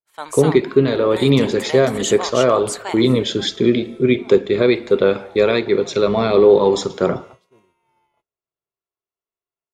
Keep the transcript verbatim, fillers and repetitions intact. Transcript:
Kongid kõnelevad inimeseks jäämiseks ajal, kui inimsust üritati hävitada ja räägivad selle maja loo ausalt ära.